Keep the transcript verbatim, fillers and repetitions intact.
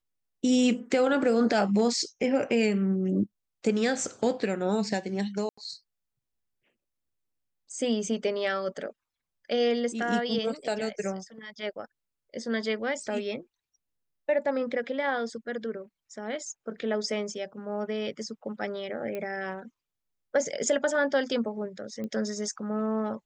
Y te hago una pregunta, vos eh, em, tenías otro, ¿no? O sea, tenías dos. Sí, sí, tenía otro. Él ¿Y, estaba y cómo bien, está el ella es, otro? es una yegua. Es una yegua, está Sí. bien, pero también creo que le ha dado súper duro, ¿sabes? Porque la ausencia como de, de su compañero era, pues se le pasaban todo el tiempo juntos, entonces es como